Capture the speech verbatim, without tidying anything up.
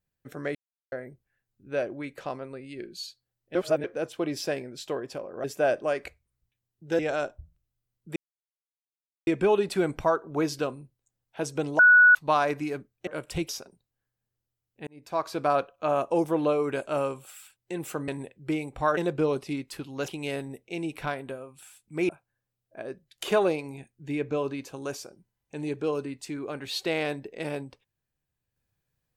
information sharing that we commonly use. And that's what he's saying in The Storyteller, right? Is that like the, uh, the the ability to impart wisdom has been lost by the of Takeson. And he talks about uh, overload of information being part of inability to listen in any kind of media, uh, killing the ability to listen and the ability to understand and